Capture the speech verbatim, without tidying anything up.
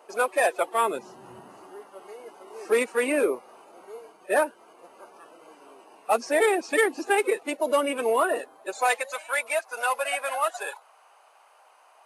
There's no catch, I promise. Free for you. Yeah. I'm serious. Here, just take it. People don't even want it. It's like it's a free gift and nobody even wants it.